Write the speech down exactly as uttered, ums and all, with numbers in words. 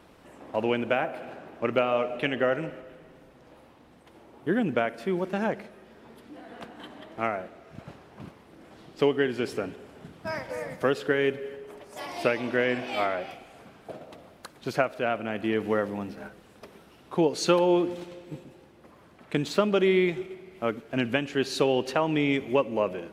All the way in the back? What about kindergarten? You're in the back too, what the heck? All right. So what grade is this then? First. First grade? Second, Second grade? All right. Just have to have an idea of where everyone's at. Cool, so can somebody, uh, an adventurous soul, tell me what love is?